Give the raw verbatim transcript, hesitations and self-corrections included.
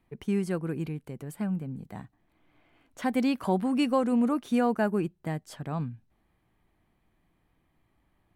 비유적으로 이를 때도 사용됩니다. 차들이 거북이 걸음으로 기어가고 있다처럼